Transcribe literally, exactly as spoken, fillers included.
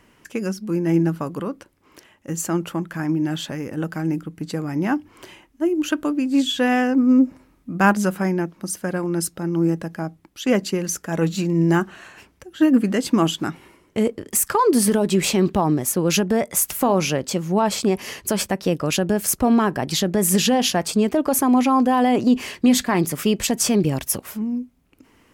z Bujna i Nowogród. Są członkami naszej lokalnej grupy działania. No i muszę powiedzieć, że bardzo fajna atmosfera u nas panuje, taka przyjacielska, rodzinna. Także jak widać można. Skąd zrodził się pomysł, żeby stworzyć właśnie coś takiego, żeby wspomagać, żeby zrzeszać nie tylko samorządy, ale i mieszkańców i przedsiębiorców?